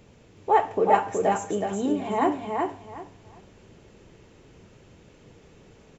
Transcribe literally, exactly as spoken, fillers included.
What products does Avene have?